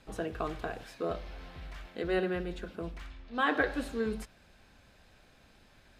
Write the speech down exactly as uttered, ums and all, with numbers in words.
any context, but it really made me chuckle. My breakfast routine.